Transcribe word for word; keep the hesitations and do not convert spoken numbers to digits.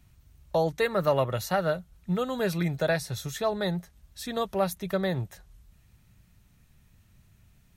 El tema de l'abraçada no només li interessa socialment, sinó plàsticament.